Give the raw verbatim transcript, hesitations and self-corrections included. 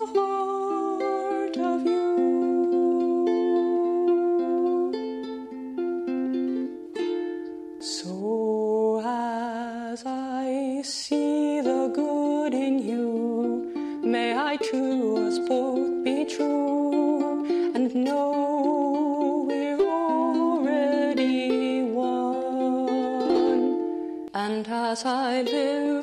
part of you. So as I see the good in you, may I to us both be true, and know we're already one. And as I live